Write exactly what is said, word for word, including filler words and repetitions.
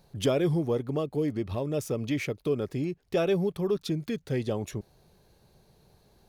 જ્યારે હું વર્ગમાં કોઈ વિભાવના સમજી શકતો નથી ત્યારે હું થોડો ચિંતિત થઈ જાઉં છું.